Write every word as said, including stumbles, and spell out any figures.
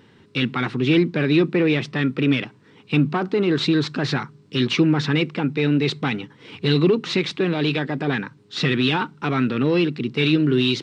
El Palafrugell perdió, pero ya está en primera. Empate en el Sils Casà, el Xum Massanet campeón de España. El Grup sexto en la Liga Catalana. Cervià abandonó el Criterium Luis